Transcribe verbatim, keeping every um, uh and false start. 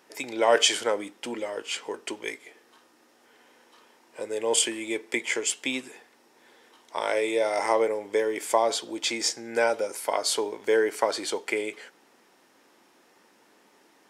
I think large is gonna be too large or too big. And then also you get picture speed. I uh, have it on very fast, which is not that fast, so very fast is okay.